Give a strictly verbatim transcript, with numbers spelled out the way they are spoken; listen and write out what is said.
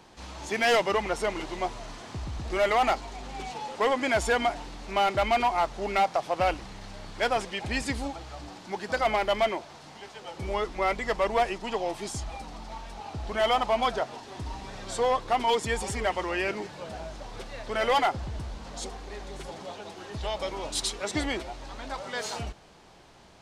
Sina hiyo barua mnasema mlituma. Tunaelewana? Kwa hivyo mimi nasema maandamano hakuna, tafadhali. Let us be peaceful. Mkitaka maandamano muandike barua ikuje kwa ofisi. Tunaelewana pamoja? So kama O C S sina barua yenu. Tunaelewana? So, barua. Excuse me.